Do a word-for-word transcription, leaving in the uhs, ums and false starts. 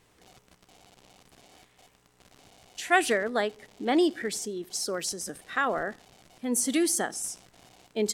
Treasure, like many perceived sources of power, can seduce us into